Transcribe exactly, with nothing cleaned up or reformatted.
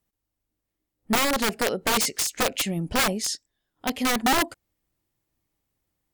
Now that I've got the basic structure in place, I can add more